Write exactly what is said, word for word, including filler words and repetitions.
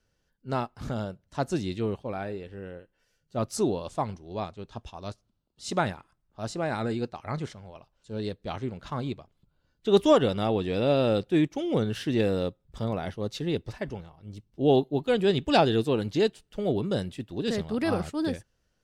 那他自己就是后来也是叫自我放逐吧，就是他跑到西班牙，跑到西班牙的一个岛上去生活了，就是也表示一种抗议吧。这个作者呢，我觉得对于中文世界的朋友来说，其实也不太重要。你我我个人觉得你不了解这个作者，你直接通过文本去读就行了。对，读这本书就行。啊